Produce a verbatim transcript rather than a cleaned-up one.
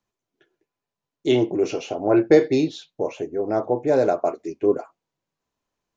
Incluso Samuel Pepys poseyó una copia de la partitura.